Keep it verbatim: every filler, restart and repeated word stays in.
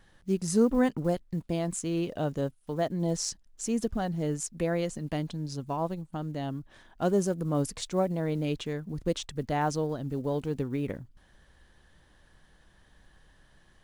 The exuberant wit and fancy of the Philetonist seized upon his various inventions, evolving from them others of the most extraordinary nature with which to bedazzle and bewilder the reader.